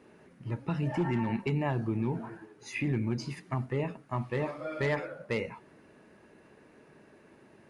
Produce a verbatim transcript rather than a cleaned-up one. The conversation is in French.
La parité des nombres énagonaux suit le motif impair-impair-pair-pair.